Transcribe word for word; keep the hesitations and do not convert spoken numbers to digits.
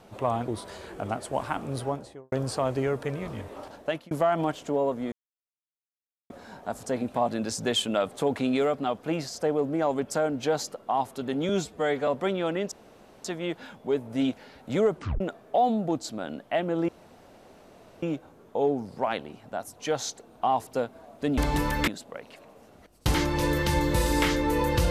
compliance, and that's what happens once you're inside the European Union. Thank you very much to all of you uh, for taking part in this edition of Talking Europe. Now, please stay with me. I'll return just after the news break. I'll bring you an interview with the European Ombudsman, Emily O'Reilly. That's just after the news break.